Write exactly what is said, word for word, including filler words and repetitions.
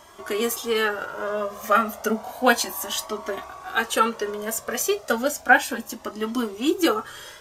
Если вам вдруг хочется что-то о чем-то меня спросить, то вы спрашиваете под любым видео.